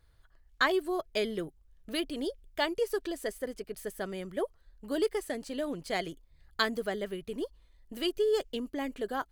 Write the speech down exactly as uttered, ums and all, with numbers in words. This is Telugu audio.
ఐఓఎల్ లు, వీటిని కంటిశుక్ల శస్త్రచికిత్స సమయంలో గుళిక సంచిలో ఉంచాలి, అందువల్ల వీటిని ద్వితీయ ఇంప్లాంట్లుగా